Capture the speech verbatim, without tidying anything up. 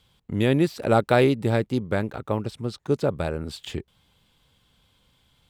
میٲنِس عِلاقایی دِہاتی بیٚنٛک اکاونٹَس منٛز کۭژاہ بیلنس چِھ ۔